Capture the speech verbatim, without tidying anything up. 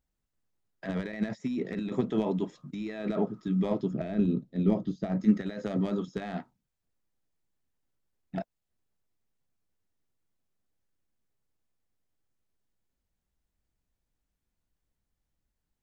انا بلاقي نفسي اللي كنت باخده في دقيقه لا كنت باخده في اقل، اللي باخده في ساعتين ثلاثه باخده في ساعه.